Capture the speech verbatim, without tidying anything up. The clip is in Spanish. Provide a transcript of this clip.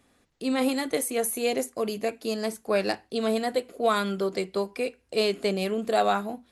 Imagínate si así eres ahorita aquí en la escuela, imagínate cuando te toque eh, tener un trabajo